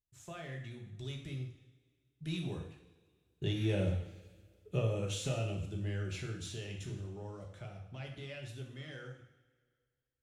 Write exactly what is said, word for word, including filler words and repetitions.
fired, you bleeping B-word. The uh, uh, son of the mayor is heard saying to an Aurora cop, "My dad's the mayor."